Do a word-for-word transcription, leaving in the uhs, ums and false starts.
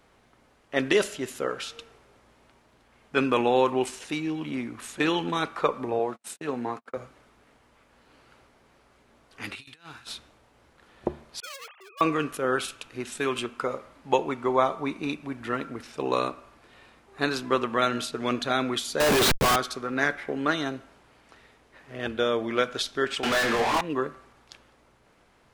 And if you thirst, then the Lord will fill you. Fill my cup, Lord. Fill my cup. And He does. So if you hunger and thirst, He fills your cup. But we go out, we eat, we drink, we fill up. And as Brother Branham said one time, we satisfy us to the natural man. And uh, we let the spiritual man go hungry.